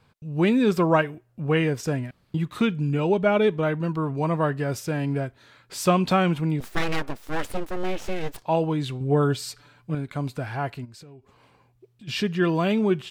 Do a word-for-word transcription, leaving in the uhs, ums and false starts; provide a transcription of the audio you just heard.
when is the right way of saying it? You could know about it, but I remember one of our guests saying that sometimes when you find out the first information, it's always worse when it comes to hacking. So should your language